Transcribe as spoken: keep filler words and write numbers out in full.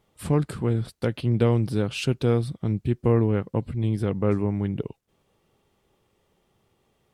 Folk were taking down their shutters and people were opening their ballroom windows.